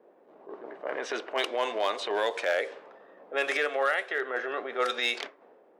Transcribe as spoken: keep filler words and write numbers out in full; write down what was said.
We're going to be fine. It says zero point one one, so we're okay. And then to get a more accurate measurement, we go to the